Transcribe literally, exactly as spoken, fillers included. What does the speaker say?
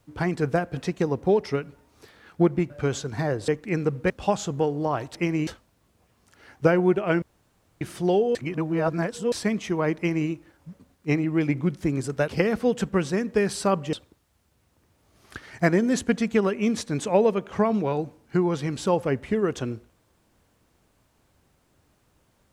painted that particular portrait would be person has in the best possible light. Any they would only flaw and that accentuate any any really good things that they're careful to present their subject. And in this particular instance, Oliver Cromwell, who was himself a Puritan,